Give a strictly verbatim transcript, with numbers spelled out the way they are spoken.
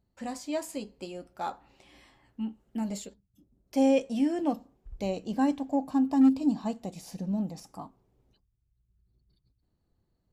暮らしやすいっていうか、んなんでしょう。っていうのって意外とこう簡単に手に入ったりするもんですか？